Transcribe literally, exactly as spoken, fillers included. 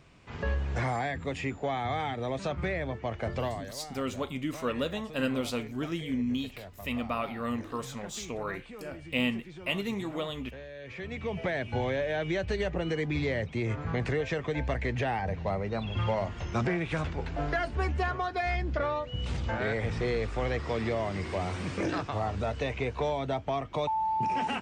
Ah, eccoci qua, guarda, lo sapevo, porca troia. There's what you do for a living, and then there's a really unique thing about your own personal story. And anything you're willing to... Eh, scendi con Peppo e avviatevi a prendere i biglietti, mentre io cerco di parcheggiare qua, vediamo un po'. Va bene, capo. Ti aspettiamo dentro! Eh, sì, fuori dai coglioni qua. No. Guarda te che coda, porco...